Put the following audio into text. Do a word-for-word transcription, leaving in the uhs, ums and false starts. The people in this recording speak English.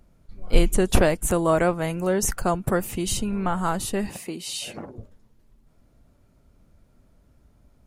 It attracts a lot of anglers come for fishing mahasher fish.